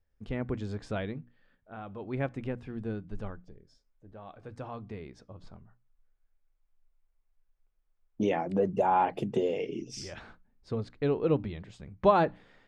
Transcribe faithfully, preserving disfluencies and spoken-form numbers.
camp, which is exciting. Uh, but we have to get through the, the dark days, the dog, the dog days of summer. Yeah, the dark days. Yeah. So it's, it'll it'll be interesting. But